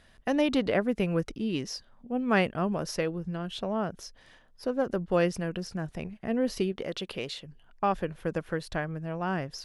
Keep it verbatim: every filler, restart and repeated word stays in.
and they did everything with ease, one might almost say with nonchalance, so that the boys noticed nothing, and received education, often for the first time in their lives.